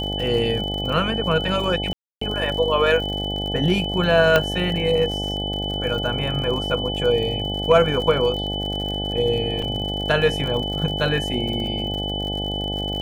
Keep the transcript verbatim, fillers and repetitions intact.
Eh, normalmente cuando tengo algo de tiempo libre me pongo a ver películas, series, pero también me gusta mucho eh, jugar videojuegos. Eh, tal vez si me, tal vez si